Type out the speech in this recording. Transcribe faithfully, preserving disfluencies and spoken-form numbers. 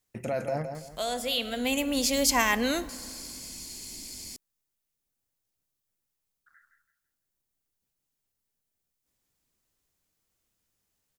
¿Qué trata? ¿Trata?เออสิมันไม่ได้มีชื่อฉัน